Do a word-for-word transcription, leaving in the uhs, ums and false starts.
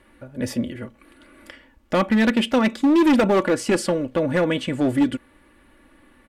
nesse nível. Então a primeira questão é que níveis da burocracia são, estão realmente envolvidos